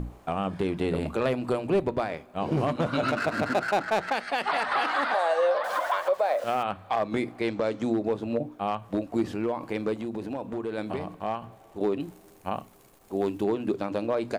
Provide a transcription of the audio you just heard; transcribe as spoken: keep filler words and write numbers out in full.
Ah, betul betul. Klaim klaim klaim bye-bye. Bye-bye. Ah, ambil kain baju apa semua. Ah, bungkus seluar kain baju apa semua, bu dalam beg. Ah, turun. Ah, turun-turun duduk tangga-tangga ikat